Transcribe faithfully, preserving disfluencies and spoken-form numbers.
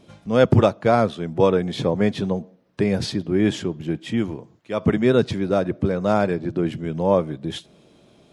Não é por acaso, embora inicialmente não tenha sido esse o objetivo, que a primeira atividade plenária de dois mil e nove, deste